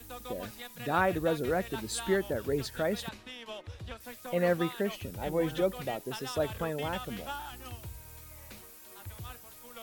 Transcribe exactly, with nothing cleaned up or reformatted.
okay, died, resurrected, the Spirit that raised Christ in every Christian. I've always joked about this. It's like playing whack-a-mole.